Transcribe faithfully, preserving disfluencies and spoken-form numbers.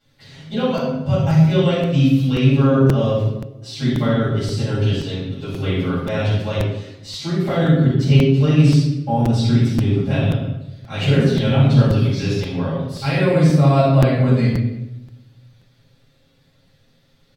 You know what? But I feel like the flavor of Street Fighter is synergistic with the flavor of Magic. Like, Street Fighter could take place on the streets of New Capenna. I sure. guess, you know, in terms of existing worlds. I always thought, like, when they